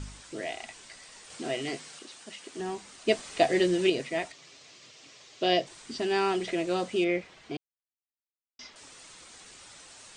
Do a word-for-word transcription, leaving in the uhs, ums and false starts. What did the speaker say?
track. No, I didn't. Just pushed it. No. Yep, got rid of the video track. But, so now I'm just going to go up here.